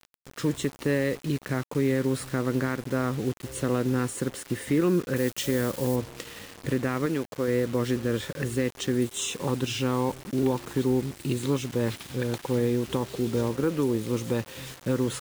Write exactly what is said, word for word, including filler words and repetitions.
čućete i kako je ruska avangarda uticala na srpski film. Reč je o predavanju koje je Božidar Zečević održao u okviru izložbe koja je u toku u Beogradu, izložbe ruske